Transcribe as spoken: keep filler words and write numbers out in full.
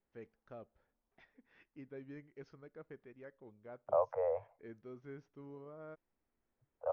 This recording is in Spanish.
Fake Cup. Y también es una cafetería con gatos. Ok, Entonces tú vas